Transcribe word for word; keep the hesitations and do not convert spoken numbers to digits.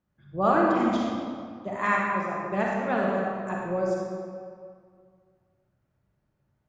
Well intentioned, the act was at best irrelevant, at worst